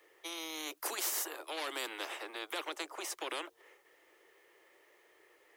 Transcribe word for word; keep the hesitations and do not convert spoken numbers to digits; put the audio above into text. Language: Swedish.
I quiz, Armin. Välkommen till Quizpodden.